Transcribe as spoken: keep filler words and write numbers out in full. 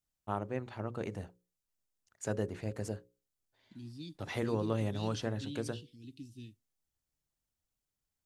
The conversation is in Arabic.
عربية متحركة، ايه ده؟ تصدق دي فيها كذا. بالظبط، طب حلو فهي دي والله، يعني الطبيعة هو شارع عشان الحقيقية كذا. ماشي حواليك ازاي.